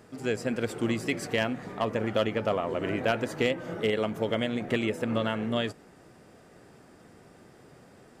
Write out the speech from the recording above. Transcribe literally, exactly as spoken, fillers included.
de centres turístics que hi ha al territori català. La veritat és que eh, l'enfocament que li estem donant no és